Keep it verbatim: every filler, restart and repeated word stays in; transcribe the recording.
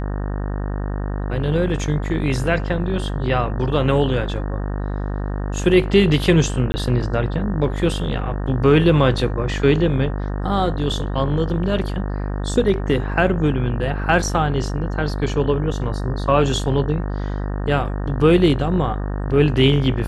Aynen öyle, çünkü izlerken diyorsun ki, ya burada ne oluyor acaba? Sürekli diken üstündesin izlerken. Bakıyorsun, ya bu böyle mi acaba? Şöyle mi? Ha diyorsun, anladım derken sürekli her bölümünde, her sahnesinde ters köşe olabiliyorsun aslında. Sadece sonu değil. Ya bu böyleydi ama böyle değil gibi